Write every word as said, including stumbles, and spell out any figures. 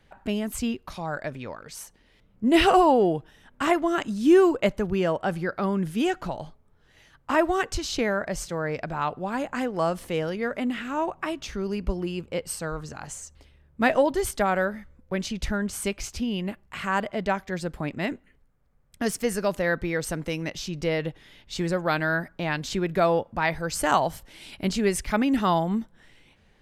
fancy car of yours. No, I want you at the wheel of your own vehicle. I want to share a story about why I love failure and how I truly believe it serves us. My oldest daughter, when she turned sixteen, had a doctor's appointment. It was physical therapy or something that she did. She was a runner and she would go by herself, and she was coming home